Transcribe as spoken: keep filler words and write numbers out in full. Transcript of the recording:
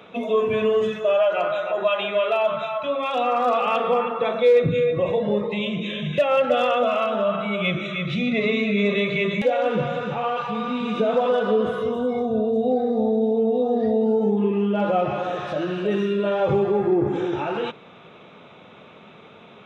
তোমার ঘরটাকে রহমতি ডানা দিয়ে ঘিরে রেখে দিয়ান আখিরি জামানা রাসূলুল্লাহ সাল্লাল্লাহু